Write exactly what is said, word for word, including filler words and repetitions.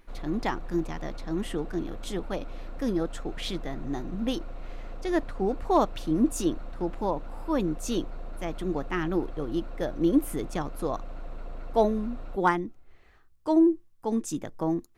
成长，更加的成熟，更有智慧，更有处事的能力。这个突破瓶颈、突破困境，在中国大陆有一个名词叫做攻关。攻，攻击的攻，